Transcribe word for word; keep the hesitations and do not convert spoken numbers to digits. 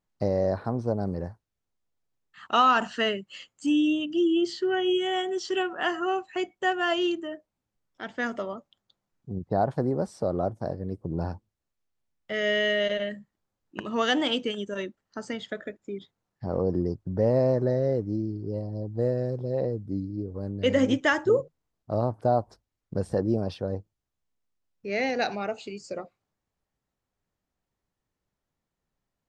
آه حمزة نمرة. اه عارفاه. تيجي شوية نشرب قهوة في حتة بعيدة. عارفاها طبعا. انت عارفة دي بس ولا عارفة أغاني كلها؟ آه. هو غنى ايه تاني طيب؟ حاسة مش فاكرة كتير. هقول لك بلدي يا بلدي ايه وانا ده، دي بتاعته؟ نفسي. اه بتاعته، بس قديمة شوية. ياه لا معرفش دي الصراحة.